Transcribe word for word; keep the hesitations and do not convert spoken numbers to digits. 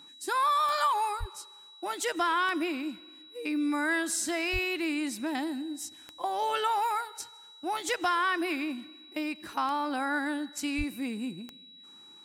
So Lord, won't you buy me a Mercedes-Benz? Oh Lord, won't you buy me a color T V?